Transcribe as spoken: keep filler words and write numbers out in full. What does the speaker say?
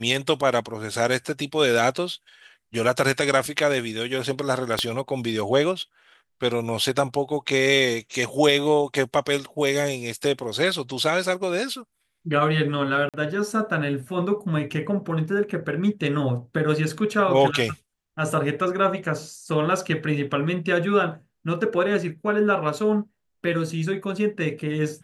para procesar este tipo de datos. Yo la tarjeta gráfica de video, yo siempre la relaciono con videojuegos, pero no sé tampoco qué, qué juego, qué papel juega en este proceso. ¿Tú sabes algo de eso? Gabriel, no, la verdad ya está tan en el fondo como de qué componente es el que permite, no, pero sí he escuchado que Ok, las, las tarjetas gráficas son las que principalmente ayudan. No te podría decir cuál es la razón, pero sí soy consciente de que es